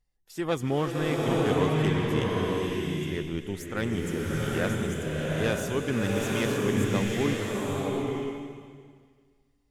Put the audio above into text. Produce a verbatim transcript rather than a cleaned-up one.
Всевозможные группировки людей следует устранить от неясности и особенно не смешивать с толпой